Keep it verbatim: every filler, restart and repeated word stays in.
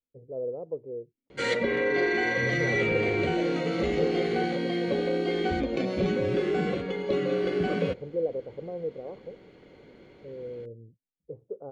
Es la verdad, porque... Por ejemplo, en la plataforma donde trabajo, eh, esto,